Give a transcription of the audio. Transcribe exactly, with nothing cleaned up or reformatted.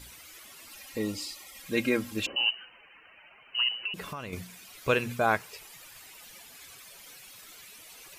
is they give the honey, but in fact